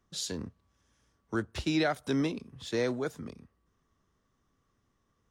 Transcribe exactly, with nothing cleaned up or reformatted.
Listen, repeat after me. Say it with me.